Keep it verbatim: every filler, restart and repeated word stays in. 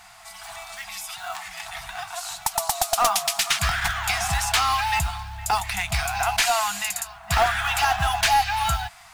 Oh, is this all, nigga? Okay, good, I'm gone, nigga. Oh, you ain't got no back.